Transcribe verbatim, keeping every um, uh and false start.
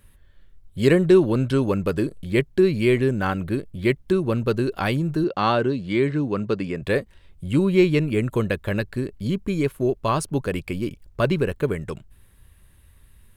இரண்டு ஒன்று ஒன்பது எட்டு ஏழு நான்கு எட்டு ஒன்பது ஐந்து ஆறு ஏழு ஒன்பது என்ற யுஏஎன் எண் கொண்ட கணக்கு இபிஎஃப்ஓ பாஸ்புக் அறிக்கையை பதிவிறக்க வேண்டும்.